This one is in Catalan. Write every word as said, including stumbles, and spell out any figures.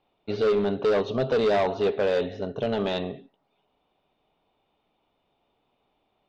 Organitza i manté els materials i aparells d'entrenament